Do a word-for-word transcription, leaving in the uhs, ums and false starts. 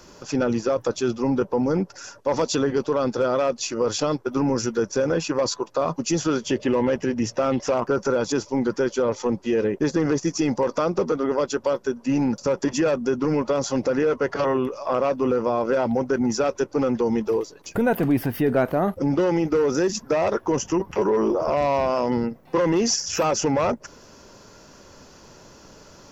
finalizat acest drum de pământ, va face legătura între Arad și Vărșan pe drumuri județene și va scurta cu cincisprezece kilometri distanța către acest punct de trecere al frontierei. Este o investiție importantă pentru că face parte din strategia de drumuri transfrontaliere pe care Aradul le va avea modernizate până în două mii douăzeci. Când ar trebui să fie gata? În două mii douăzeci, dar constructorul a promis și a asumat